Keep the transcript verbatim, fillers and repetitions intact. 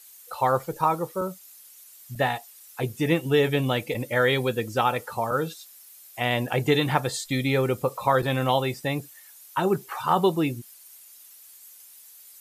car photographer that I didn't live in like an area with exotic cars and I didn't have a studio to put cars in and all these things, I would probably